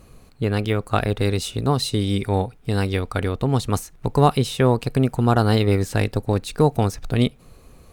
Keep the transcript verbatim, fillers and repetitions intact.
柳岡 エルエルシー の シーイーオー 柳岡亮と申します。僕は一生お客に困らないウェブサイト構築をコンセプトに